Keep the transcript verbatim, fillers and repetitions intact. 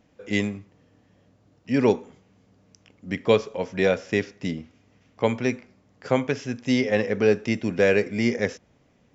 in Europe because of their safety, complexity and ability to directly